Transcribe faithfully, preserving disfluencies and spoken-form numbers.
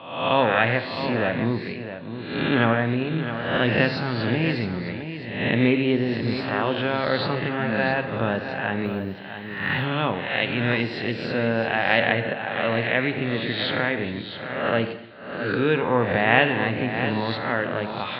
oh, I have to see that movie. You know what I mean? Like, that sounds amazing to me. And maybe it is nostalgia or something like that, but, I mean, I don't know. I, you know, it's, it's, uh, I, I, I like everything that you're describing, like, good or bad, and I think for the most part, like,